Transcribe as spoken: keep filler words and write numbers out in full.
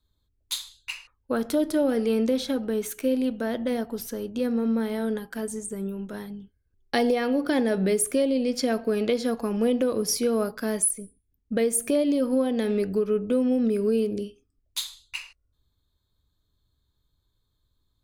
Watoto waliendesha baiskeli baada ya kusaidia mama yao na kazi za nyumbani. Alianguka na baiskeli licha ya kuendesha kwa mwendo usio wa kasi. Baiskeli huwa na migurudumu miwili.